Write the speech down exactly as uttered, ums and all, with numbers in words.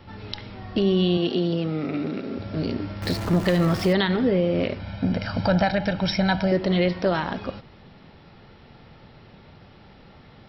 Y, y, y pues como que me emociona, ¿no? De, de cuánta repercusión ha podido tener esto a